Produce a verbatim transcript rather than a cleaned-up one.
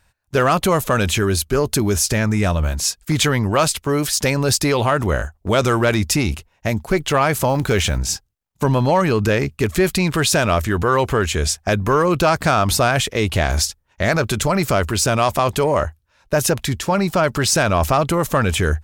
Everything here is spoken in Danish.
Their outdoor furniture is built to withstand the elements, featuring rust-proof stainless steel hardware, weather-ready teak, and quick-dry foam cushions. For Memorial Day, get fifteen percent off your Burrow purchase at burrow dot com slash acast and up to twenty-five percent off outdoor. That's up to twenty-five percent off outdoor furniture